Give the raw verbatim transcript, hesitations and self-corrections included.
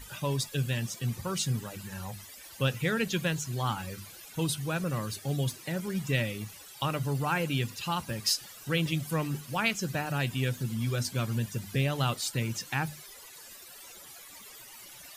host events in person right now, but Heritage Events Live hosts webinars almost every day on a variety of topics, ranging from why it's a bad idea for the U S government to bail out states after